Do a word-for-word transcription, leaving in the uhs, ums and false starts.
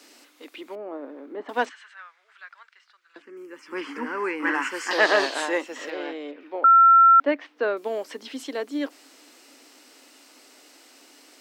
Et puis bon, euh, mais enfin, ça, ça, ça ouvre la grande question de la féminisation. Oui, donc, ah oui, voilà. Ça, c'est, c'est, c'est, c'est vrai. Bon, texte, bon, c'est difficile à dire.